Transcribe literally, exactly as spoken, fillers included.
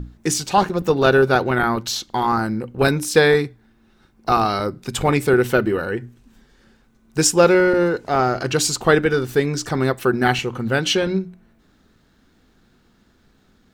is to talk about the letter that went out on Wednesday, uh, the twenty-third of February. This letter uh, addresses quite a bit of the things coming up for National Convention.